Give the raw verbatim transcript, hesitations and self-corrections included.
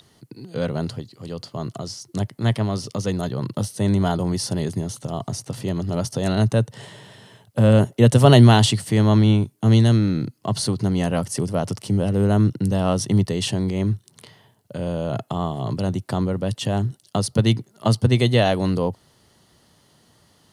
örvend, hogy, hogy ott van. Az, ne, nekem az, az egy nagyon... Azt én imádom visszanézni azt a, azt a filmet, meg azt a jelenetet. Uh, illetve van egy másik film, ami, ami nem abszolút nem ilyen reakciót váltott ki belőlem, de az Imitation Game uh, a Benedict Cumberbatch-el, az pedig, az pedig egy elgondolkodó